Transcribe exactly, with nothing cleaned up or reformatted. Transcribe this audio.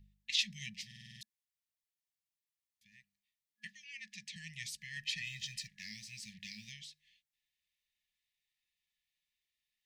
It's your boy Drew. Ever wanted to turn your spare change into thousands of dollars?